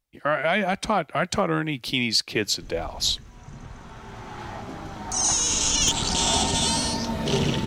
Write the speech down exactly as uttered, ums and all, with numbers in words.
I, I taught I taught Ernie Keeney's kids in Dallas.